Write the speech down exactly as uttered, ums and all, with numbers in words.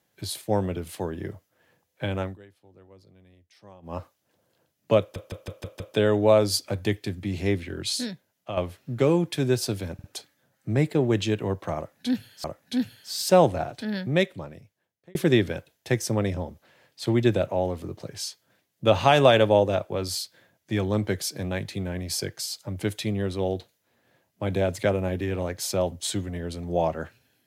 is formative for you. And I'm grateful there wasn't any trauma, but there was addictive behaviors mm. of go to this event, make a widget or product, mm. product sell that, mm. make money, pay for the event, take some money home. So we did that all over the place. The highlight of all that was the Olympics in nineteen ninety-six. I'm fifteen years old. My dad's got an idea to like sell souvenirs and water.